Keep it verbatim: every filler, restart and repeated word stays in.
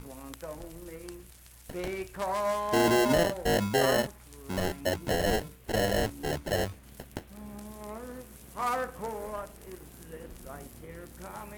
want only because our court is this, I hear coming.